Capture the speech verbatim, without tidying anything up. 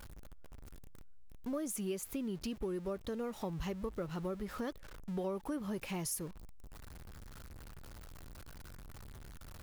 মই G S T নীতি পৰিৱৰ্তনৰ সম্ভাৱ্য প্ৰভাৱৰ বিষয়ত বৰকৈ ভয় খাই আছোঁ।